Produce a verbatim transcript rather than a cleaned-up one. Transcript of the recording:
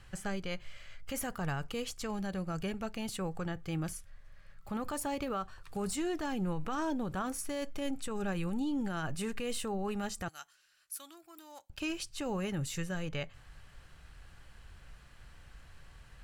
火災で今朝から警視庁などが現場検証を行っています。この火災ではごじゅう代のバーの男性店長らよにんが重軽傷を負いましたが、その後の警視庁への取材で